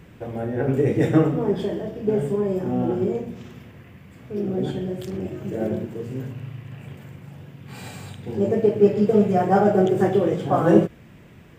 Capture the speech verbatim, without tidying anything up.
हमारे हम ले गए माशाल्लाह कितने सोने हमारे माशाल्लाह सोने ये तो टेपे की तो ज्यादा बदन के साथ जोड़े छपा